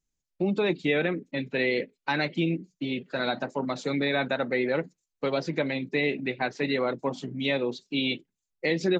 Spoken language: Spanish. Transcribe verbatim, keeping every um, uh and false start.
punto de quiebre entre Anakin y tras la transformación de la Darth Vader fue básicamente dejarse llevar por sus miedos y él se